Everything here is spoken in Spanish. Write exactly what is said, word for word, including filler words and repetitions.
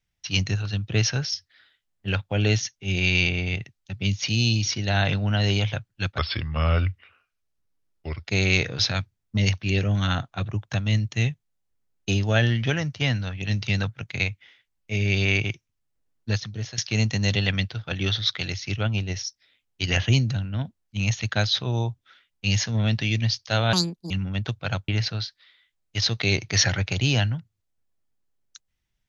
siguientes dos empresas, en los cuales eh, también sí, sí la, en una de ellas la, la pasé mal, porque, o sea, me despidieron a- abruptamente. E igual yo lo entiendo, yo lo entiendo porque eh, las empresas quieren tener elementos valiosos que les sirvan y les, y les rindan, ¿no? En este caso, en ese momento yo no estaba en el momento para abrir esos, eso que, que se requería, ¿no?